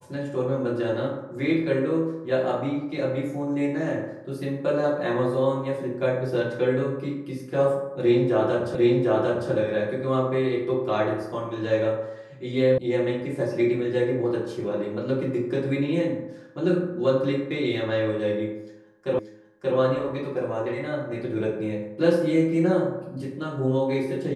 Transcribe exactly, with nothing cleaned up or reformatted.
Personal store में मत जाना, वेट कर लो, या अभी के अभी फ़ोन लेना है तो सिंपल है, आप अमेज़न या फ्लिपकार्ट पे सर्च कर लो कि किसका रेंज ज़्यादा अच्छा लग रहा है, क्योंकि वहाँ पे एक तो कार्ड डिस्काउंट मिल जाएगा, ये ईएमआई की फैसिलिटी मिल जाएगी बहुत अच्छी वाली, मतलब कि दिक्कत भी नहीं है, मतलब वन क्लिक पे ईएमआई हो जाएगी। करवानी होगी तो करवा लेना, नहीं तो जरूरत नहीं है। प्लस ये है कि ना, जितना घूमोगे इससे अच्छा